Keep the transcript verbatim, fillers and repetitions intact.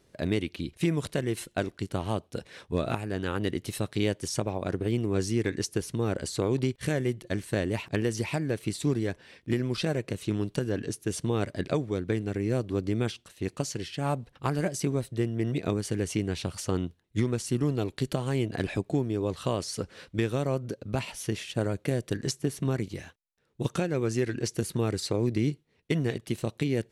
أمريكي في مختلف القطاعات. وأعلن عن الاتفاقيات السبعة وأربعين وزير الاستثمار السعودي خالد الفالح الذي حل في سوريا للمشاركة في منتدى الاستثمار الأول بين الرياض ودمشق في قصر الشعب على رأس وفد من مئة وثلاثين شخصا يمثلون القطاعين الحكومي والخاص بغرض بحث الشراكات الاستثمارية. وقال وزير الاستثمار السعودي إن اتفاقية